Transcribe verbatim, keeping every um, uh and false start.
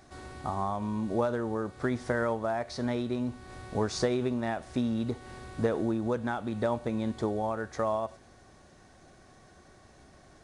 Um, whether we're pre-farrow vaccinating, we're saving that feed that we would not be dumping into a water trough.